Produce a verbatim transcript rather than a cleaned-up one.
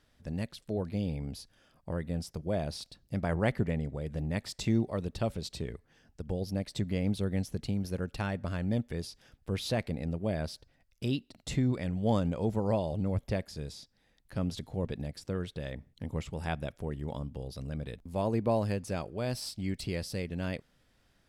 The next four games are against the West, and by record anyway, the next two are the toughest two. The Bulls' next two games are against the teams that are tied behind Memphis for second in the West. eight, two, and one overall, North Texas comes to Corbett next Thursday. And of course, we'll have that for you on Bulls Unlimited. Volleyball heads out west, U T S A tonight.